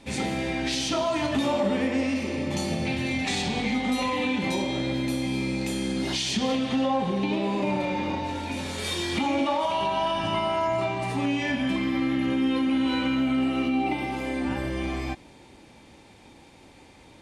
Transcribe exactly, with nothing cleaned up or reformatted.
Show your glory, show your glory, Lord. Show your glory, Lord. I long for you.